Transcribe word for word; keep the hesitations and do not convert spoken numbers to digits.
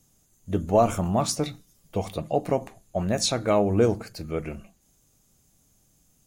De boargemaster docht in oprop om net sa gau lilk te wurden.